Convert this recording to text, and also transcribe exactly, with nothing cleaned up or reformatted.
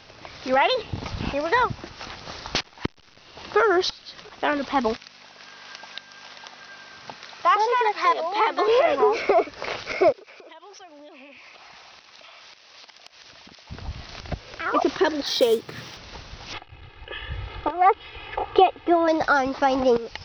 You ready? Here we go. First, I found a pebble. That's not a pebble. A pebble. Pebbles are little. Ow. It's a pebble shape. Let's get going on finding